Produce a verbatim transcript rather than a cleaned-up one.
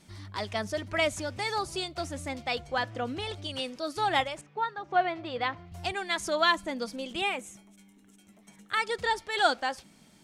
Alcanzó el precio de doscientos sesenta y cuatro mil quinientos dólares cuando fue vendida en una subasta en dos mil diez. Hay otras pelotas